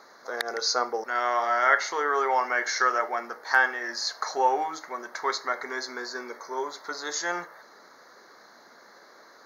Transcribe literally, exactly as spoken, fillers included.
and assemble. Now I actually really want to make sure that when the pen is closed, when the twist mechanism is in the closed position,